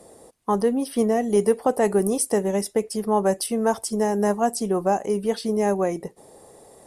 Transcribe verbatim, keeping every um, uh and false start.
En demi-finale, les deux protagonistes avaient respectivement battu Martina Navrátilová et Virginia Wade.